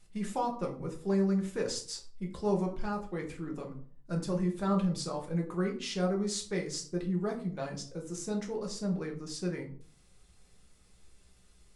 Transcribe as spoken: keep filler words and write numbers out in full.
He fought them with flailing fists. He clove a pathway through them, until he found himself in a great shadowy space that he recognized as the central assembly of the city.